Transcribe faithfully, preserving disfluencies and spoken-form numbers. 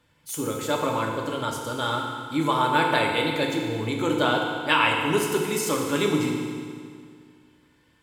सुरक्षा प्रमाणपत्र नासतना हीं वाहनां टायटॅनिकाची भोंवडी करतात हें आयकूनच तकली सणकली म्हजी.